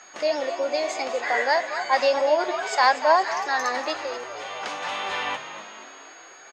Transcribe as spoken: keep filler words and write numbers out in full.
எங்களுக்கு உதவி செஞ்சுருக்காங்க. அது எங்கள் ஊருக்கு சார்பாக நான் நன்றி தெரிவிக்கிறேன்.